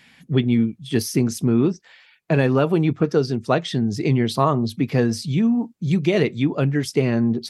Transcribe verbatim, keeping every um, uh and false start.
when you just sing smooth. And I love when you put those inflections in your songs because you you get it. You understand